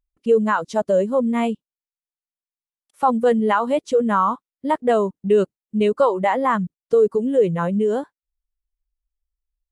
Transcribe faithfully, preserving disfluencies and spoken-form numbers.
kiêu ngạo cho tới hôm nay. Phong Vân lão hết chỗ nó, lắc đầu, được, nếu cậu đã làm, tôi cũng lười nói nữa.